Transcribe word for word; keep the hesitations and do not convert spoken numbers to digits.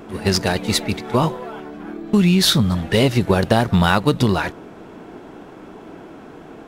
do resgate espiritual. Por isso não deve guardar mágoa do lar.